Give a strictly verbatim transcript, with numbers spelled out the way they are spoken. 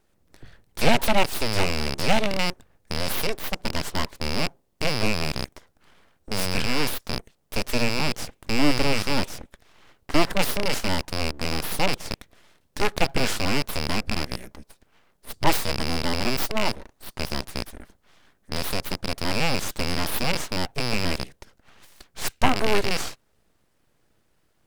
Третьего сиденья дерева лисица подошла к нему и говорит: «Здравствуй, тетереватик, мудрый зайчик, как услышала твой голосочек, так и пришла тебя проведать». «Спасибо на добром слове», — сказал Тетерев. Лисица притворялась, что не расслышала, и говорит: «Что говоришь?»